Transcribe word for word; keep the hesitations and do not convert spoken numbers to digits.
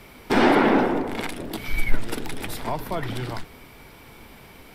Esse Rafa ali, já.